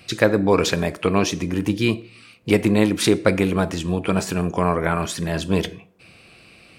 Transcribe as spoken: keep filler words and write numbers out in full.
Φυσικά δεν μπόρεσε να εκτονώσει την κριτική για την έλλειψη επαγγελματισμού των αστυνομικών οργάνων στη Νέα Σμύρνη.